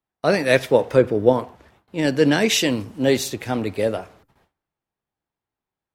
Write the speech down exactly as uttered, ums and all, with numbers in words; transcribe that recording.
I think that's what people want. You know, the nation needs to come together.